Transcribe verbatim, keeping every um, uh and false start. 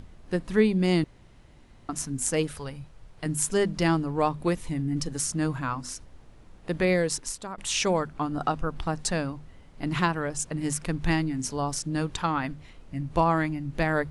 The three men Johnson safely and slid down the rock with him into the snow house. The bears stopped short on the upper plateau, and Hatteras and his companions lost no time in barring and barricading